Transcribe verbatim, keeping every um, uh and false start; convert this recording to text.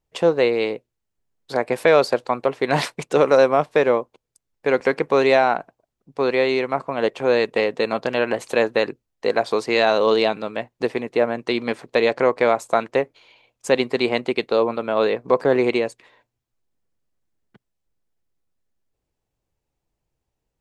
hecho de, o sea, qué feo ser tonto al final y todo lo demás, pero, pero creo que podría, podría ir más con el hecho de, de, de no tener el estrés del, de la sociedad odiándome, definitivamente, y me afectaría creo que bastante ser inteligente y que todo el mundo me odie. ¿Vos qué elegirías?